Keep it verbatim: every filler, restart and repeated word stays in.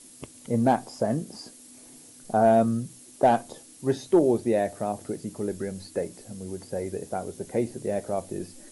in that sense, um, that restores the aircraft to its equilibrium state. And we would say that if that was the case, that the aircraft is